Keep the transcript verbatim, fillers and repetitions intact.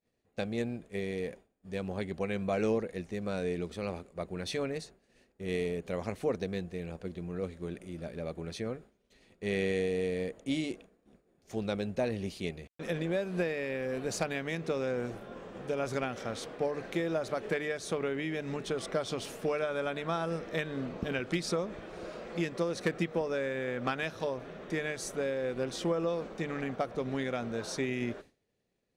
También, eh, digamos, hay que poner en valor el tema de lo que son las vacunaciones, eh, trabajar fuertemente en el aspecto inmunológico y la, y la vacunación, eh, y fundamental es la higiene. El nivel de, de saneamiento de, de las granjas, porque las bacterias sobreviven en muchos casos fuera del animal, en, en el piso, y entonces qué tipo de manejo tienes de, del suelo tiene un impacto muy grande. Si